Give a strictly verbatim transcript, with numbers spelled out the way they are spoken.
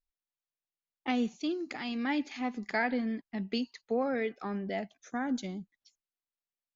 I think I might have gotten a bit bored on that project.